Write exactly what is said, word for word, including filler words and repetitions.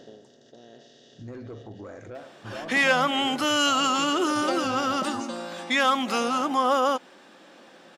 Nel dopoguerra yandım, yandım.